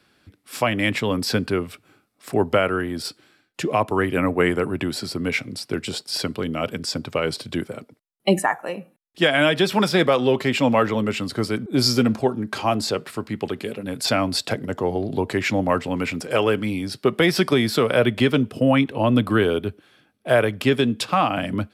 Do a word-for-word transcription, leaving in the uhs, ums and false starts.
financial incentive for batteries to operate in a way that reduces emissions. They're just simply not incentivized to do that. Exactly. Yeah, and I just want to say about locational marginal emissions, because this is an important concept for people to get, and it sounds technical, locational marginal emissions, L M Es. But basically, so at a given point on the grid, at a given time,